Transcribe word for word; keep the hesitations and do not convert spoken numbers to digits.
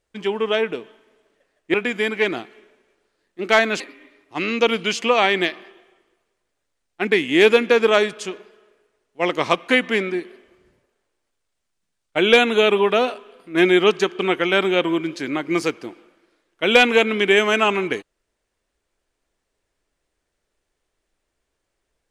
ఎవడు రాయుడు ఇరటి దేనికైనా. ఇంకా ఆయన అందరి దృష్టిలో ఆయనే అంటే ఏదంటే అది రాయొచ్చు, వాళ్ళకు హక్కు అయిపోయింది. కళ్యాణ్ గారు కూడా, నేను ఈరోజు చెప్తున్నా కళ్యాణ్ గారి గురించి నగ్న సత్యం. కళ్యాణ్ గారిని మీరు ఏమైనా అనండి,